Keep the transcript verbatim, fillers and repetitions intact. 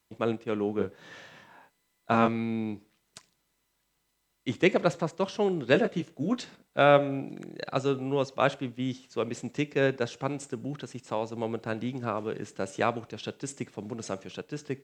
mal ein Theologe. Ähm, ich denke aber, das passt doch schon relativ gut. Ähm, also nur als Beispiel, wie ich so ein bisschen ticke. Das spannendste Buch, das ich zu Hause momentan liegen habe, ist das Jahrbuch der Statistik vom Bundesamt für Statistik.